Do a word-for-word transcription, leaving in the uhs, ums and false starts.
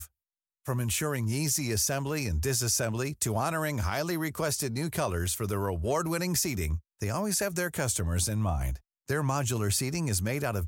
From ensuring easy assembly and disassembly to honoring highly requested new colors for their award-winning seating, they always have their customers in mind. Their modular seating is made out of